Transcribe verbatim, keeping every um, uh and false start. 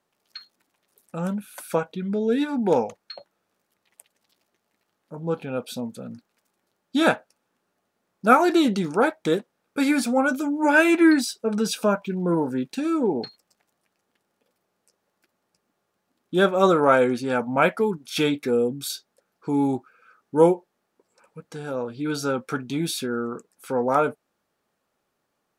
Unfucking believable. I'm looking up something. Yeah. Not only did he direct it, but he was one of the writers of this fucking movie, too. You have other writers. You have Michael Jacobs, who wrote... What the hell? He was a producer for a lot of